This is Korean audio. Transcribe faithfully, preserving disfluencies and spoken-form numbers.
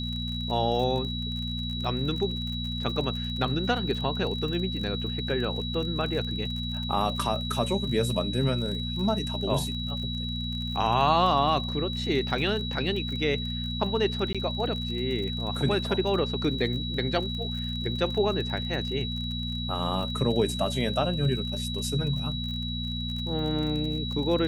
어 남는 부 잠깐만 남는다는 게 정확하게 어떤 의미인지 내가 좀 헷갈려. 어떤 말이야 그게? 아 가, 가족을 위해서 만들면은 한 마리 다 먹을 어. 수 있나 근데? 아, 아 그렇지. 당연 당연히 그게 한 번에 처리가 어렵지. 어, 한 번에 그니까. 처리가 어려서 그 냉, 냉장고 냉장 보관을 잘 해야지. 아 그러고 이제 나중에 다른 요리로 다시 또 쓰는 거야? 음 그거를